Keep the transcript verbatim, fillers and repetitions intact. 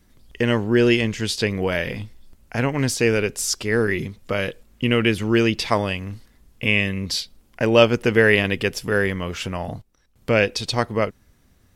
in a really interesting way. I don't want to say that it's scary, but, you know, it is really telling. And I love at the very end, it gets very emotional. But to talk about